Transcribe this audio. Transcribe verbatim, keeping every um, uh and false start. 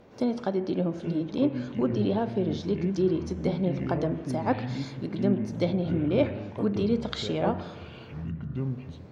ثاني تقادي ديريهم في اليدين وديريها في رجليك، ديري تدهني القدم تاعك، القدم تدهنيه مليح وديري تقشيره